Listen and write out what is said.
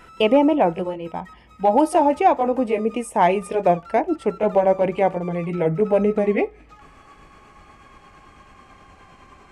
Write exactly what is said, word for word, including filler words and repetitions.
एबे हमें लड्डू बनैबा। बहुत सहज, आपन को जेमिति साइज रो दरकार छोट बड़ करके आपण माने लड्डू बनै परिबे।